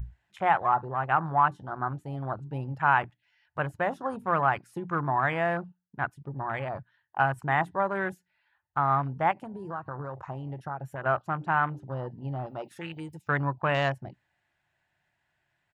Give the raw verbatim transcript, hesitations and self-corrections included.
chat lobby. Like, I'm watching them. I'm seeing what's being typed. But especially for, like, Super Mario, not Super Mario, uh, Smash Brothers, um, that can be, like, a real pain to try to set up sometimes with, you know, make sure you do the friend request, make